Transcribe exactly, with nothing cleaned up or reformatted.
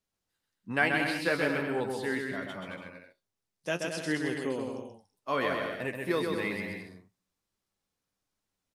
ninety-seven World Series patch on it. That's, That's extremely cool. cool. Oh yeah, and it feels amazing.